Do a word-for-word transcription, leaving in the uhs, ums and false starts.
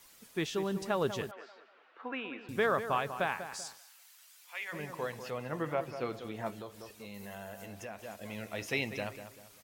Official intelligence. Please verify facts. Hi, Army Court. So in a number of episodes we have looked in uh, in depth. I mean, I say in depth.